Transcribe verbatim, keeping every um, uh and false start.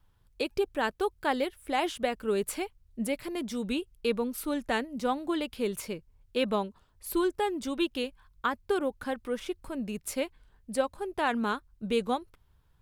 একটি প্রাতঃকালের ফ্ল্যাশব্যাক রয়েছে যেখানে যুবি এবং সুলতান জঙ্গলে খেলছে এবং সুলতান যুবিকে আত্মরক্ষার প্রশিক্ষণ দিচ্ছে যখন তার মা বেগম